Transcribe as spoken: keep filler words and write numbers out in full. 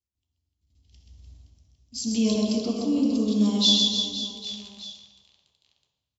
сбер а ты какую игру знаешь